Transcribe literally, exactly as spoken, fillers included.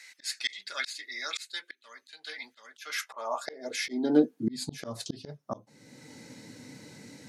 Es gilt als die erste bedeutende in deutscher Sprache erschienene wissenschaftliche Arbeit.